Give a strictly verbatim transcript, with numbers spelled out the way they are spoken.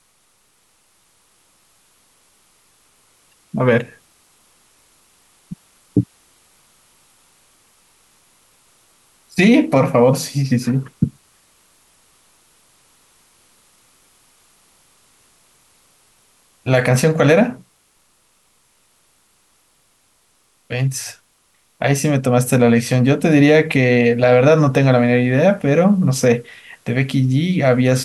A ver. Sí, por favor, sí, sí, sí. ¿La canción cuál era? Vents. Ahí sí me tomaste la lección. Yo te diría que la verdad no tengo la menor idea, pero no sé. De Becky G había